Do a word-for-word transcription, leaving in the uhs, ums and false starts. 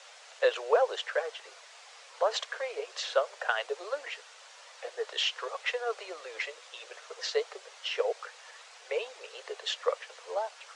as well as tragedy, must create some kind of illusion, and the destruction of the illusion, even for the sake of a joke, may mean the destruction of the laughter.